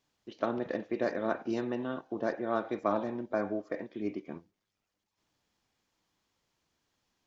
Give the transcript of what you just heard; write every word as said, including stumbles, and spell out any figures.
sich damit entweder ihrer Ehemänner oder ihrer Rivalinnen bei Hofe entledigen.